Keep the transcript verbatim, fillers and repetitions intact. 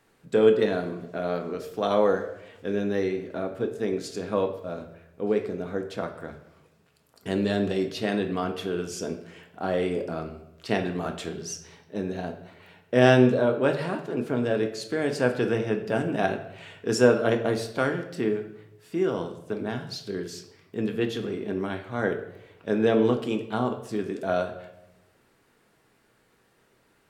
dodam uh, with flour, and then they uh, put things to help uh, awaken the heart chakra. And then they chanted mantras, and I um, chanted mantras and that. And uh, what happened from that experience after they had done that is that I, I started to feel the masters individually in my heart, and them looking out through the uh,